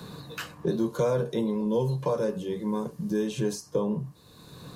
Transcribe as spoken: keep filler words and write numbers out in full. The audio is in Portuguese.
Educar em um novo paradigma de gestão